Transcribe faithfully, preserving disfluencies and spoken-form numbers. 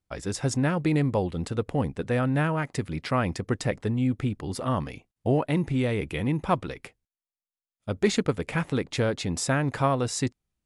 has now been emboldened to the point that they are now actively trying to protect the New People's Army, or N P A, again in public. A bishop of the Catholic Church in San Carlos City